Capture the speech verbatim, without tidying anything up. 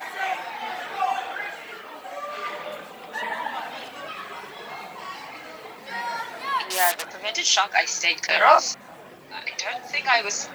Yeah, the permitted shock I stayed clear of. I don't think I was